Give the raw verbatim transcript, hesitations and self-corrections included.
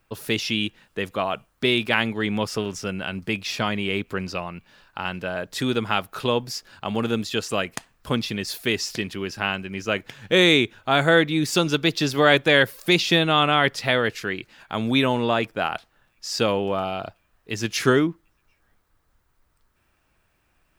fishy. They've got big angry muscles and, and big shiny aprons on. And uh, two of them have clubs. And one of them's just like punching his fist into his hand. And he's like, hey, I heard you sons of bitches were out there fishing on our territory. And we don't like that. So uh, is it true?